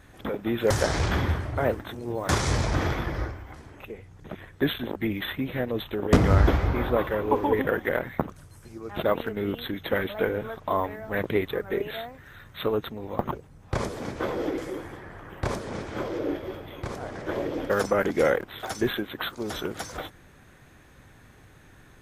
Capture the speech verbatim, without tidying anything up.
So these are facts. Alright, let's move on. Okay. This is Beast. He handles the radar. He's like our little radar guy. He looks out for noobs who tries to um, rampage at base. So let's move on. Our bodyguards. This is exclusive.